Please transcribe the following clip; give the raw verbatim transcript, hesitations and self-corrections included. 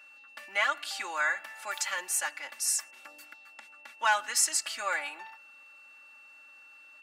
Now cure for ten seconds. While this is curing,